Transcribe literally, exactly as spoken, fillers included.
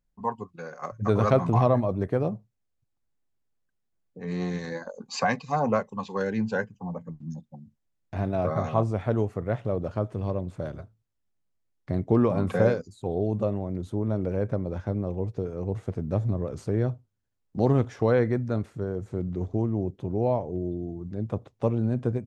برضو انت الاكواد دخلت من بعض الهرم يعني. قبل كده؟ إيه ساعتها لا، كنا صغيرين ساعتها فما دخلناش يعني. انا كان حظي حلو في الرحله ودخلت الهرم فعلا. كان كله انفاق فممتاز. صعودا ونزولا لغايه ما دخلنا غرفه غرفه الدفن الرئيسيه. مرهق شويه جدا في في الدخول والطلوع، وان انت بتضطر ان انت